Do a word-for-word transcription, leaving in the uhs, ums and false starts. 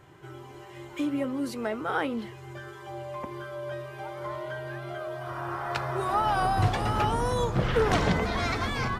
Maybe I'm losing my mind. Whoa!